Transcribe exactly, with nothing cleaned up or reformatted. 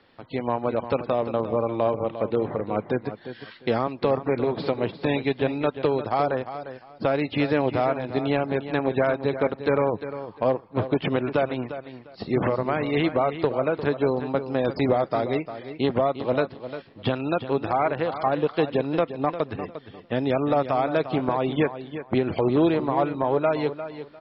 हकीम मोहम्मद अख्तर साहब नव्वरल्लाहु फरक़दहू फरमाते थे कि आमतौर पे लोग समझते हैं कि जन्नत तो उधार है, सारी चीजें उधार हैं, दुनिया में इतने मुजाहिदे करते रहो और कुछ मिलता नहीं। ये फरमाया यही बात तो गलत है, जो उम्मत में ऐसी बात आ गई ये बात गलत। जन्नत उधार है, खालिक जन्नत नक़द है, यानी अल्लाह ताला की माइयत बिल हुज़ूर मअल मौला, ये